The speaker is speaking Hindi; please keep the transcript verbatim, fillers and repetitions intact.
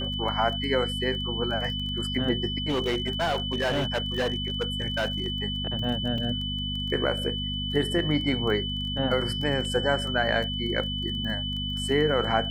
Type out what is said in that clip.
वो हाथी और शेर को बोला है कि उसकी बेइज्जती हो गई थी ना, पुजारी था, पुजारी के पद से हटा दिए थे। उसके बाद से फिर से मीटिंग हुई और उसने सजा सुनाया कि अब इन शेर और हाथी